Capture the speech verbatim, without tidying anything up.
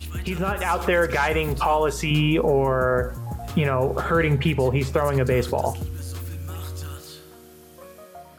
he's not out there guiding policy or, you know, hurting people. He's throwing a baseball.